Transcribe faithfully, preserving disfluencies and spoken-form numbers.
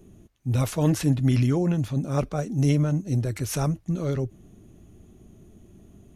Davon sind Millionen von Arbeitnehmern in der gesamten Europäischen